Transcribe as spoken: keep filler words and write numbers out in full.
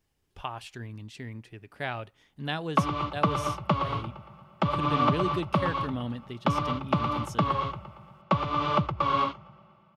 posturing and cheering to the crowd. And that was that was a, could have been a really good character moment they just didn't even consider.